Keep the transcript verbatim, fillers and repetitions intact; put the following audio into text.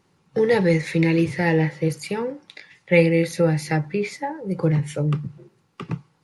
Una vez finalizada la cesión, regresó a Saprissa de corazón.